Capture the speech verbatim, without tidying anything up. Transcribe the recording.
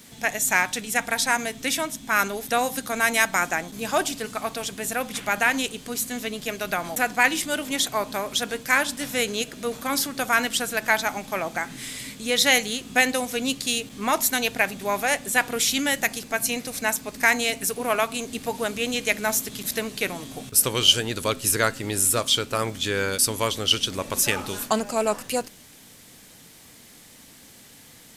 P S A, czyli zapraszamy tysiąc panów do wykonania badań. Nie chodzi tylko o to, żeby zrobić badanie i pójść z tym wynikiem do domu. Zadbaliśmy również o to, żeby każdy wynik był konsultowany przez lekarza onkologa. Jeżeli będą wyniki mocno nieprawidłowe, zaprosimy takich pacjentów na spotkanie z urologiem i pogłębienie diagnostyki w tym kierunku. Stowarzyszenie do walki z rakiem jest zawsze tam, gdzie są ważne rzeczy dla pacjentów. Onkolog Piotr